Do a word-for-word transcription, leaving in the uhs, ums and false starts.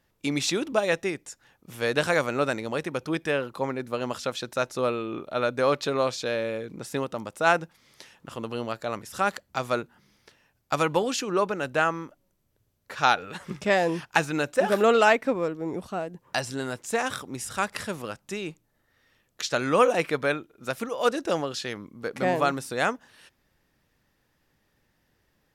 עם אישיות בעייתית. ודרך אגב, אני לא יודע, אני גם ראיתי בטוויטר כל מיני דברים עכשיו שצצו על, על הדעות שלו, שנשים אותם בצד. אנחנו מדברים רק על המשחק, אבל, אבל ברור שהוא לא בן אדם קל. כן. אז לנצח... גם לא לייקבל במיוחד. אז לנצח משחק חברתי, כשאתה לא לייקבל, זה אפילו עוד יותר מרשים, כן. במובן מסוים.